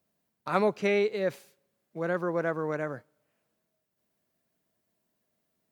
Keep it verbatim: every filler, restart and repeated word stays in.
I'm okay if whatever, whatever, whatever.